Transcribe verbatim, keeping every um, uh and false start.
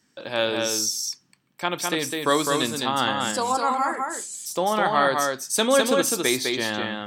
has kind of kind stayed, stayed frozen, frozen in time. Still on our hearts. Still on our hearts. Similar, Similar to the, to the Space, Space Jam, Jam